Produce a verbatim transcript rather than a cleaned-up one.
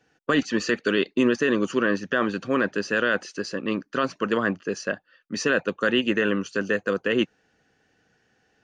Valitsemissektori investeeringud suurenesid peamiselt hoonetesse ja rajatistesse ning transpordivahenditesse, mis seletab ka riigitellimustel tehtavate ehit-